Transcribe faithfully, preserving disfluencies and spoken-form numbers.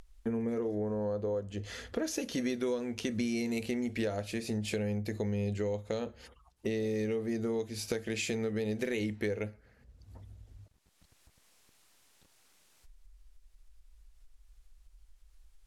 numero uno ad oggi. Però sai che vedo anche bene, che mi piace sinceramente come gioca e lo vedo che sta crescendo bene. Draper.